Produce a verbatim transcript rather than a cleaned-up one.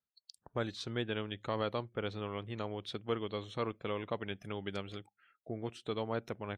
Valitsuse meedianõunik Ave Tampere sõnul on hinnamuutused võrgutasus arutelu all kabinetinõupidamisel, kuhu on kutsutud oma ettepanekud